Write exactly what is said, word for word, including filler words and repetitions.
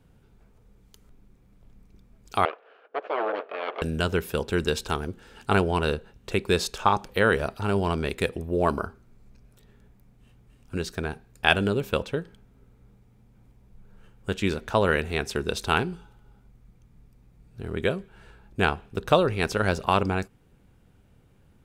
All right, let's say I want to add another filter this time, and I want to take this top area and I want to make it warmer. I'm just going to add another filter. Let's use a color enhancer this time. There we go. Now, the color enhancer has automatic